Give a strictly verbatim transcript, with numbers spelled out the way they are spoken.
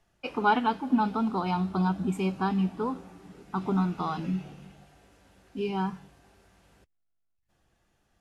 Eh, kemarin aku nonton kok yang Pengabdi Setan itu, aku nonton. Iya,